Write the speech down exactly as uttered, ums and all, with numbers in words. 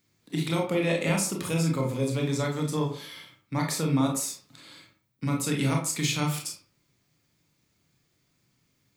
Ich glaube, bei der ersten Pressekonferenz, wenn gesagt wird so, Maxe, Mats, Matze, ihr habt's geschafft.